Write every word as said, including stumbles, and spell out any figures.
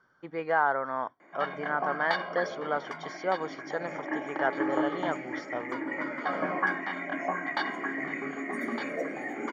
si piegarono ordinatamente sulla successiva posizione fortificata della linea Gustav.